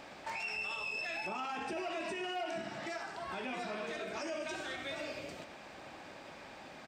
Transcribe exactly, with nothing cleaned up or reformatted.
वाह चलो बच्चे लोग, आजा आजा बच्चे।